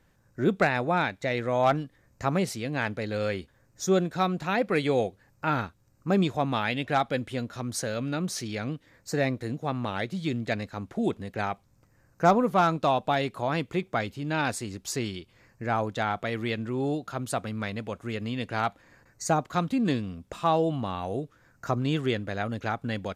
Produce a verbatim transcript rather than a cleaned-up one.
หรือแปลว่าใจร้อนทำให้เสียงานไปเลยส่วนคำท้ายประโยคอ่ะไม่มีความหมายนะครับเป็นเพียงคำเสริมน้ำเสียงแสดงถึงความหมายที่ยืนยันในคำพูดนะครับครับผู้ฟังต่อไปขอให้พลิกไปที่หน้าสี่สิบสี่เราจะไปเรียนรู้คำศัพท์ใหม่ๆในบทเรียนนี้นะครับศัพท์คำที่หนึ่งเผาเหมาคำนี้เรียนไปแล้วนะครับในบท